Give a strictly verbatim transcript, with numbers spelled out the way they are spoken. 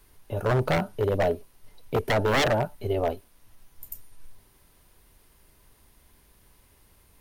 Erronka ere bai, eta beharra ere bai.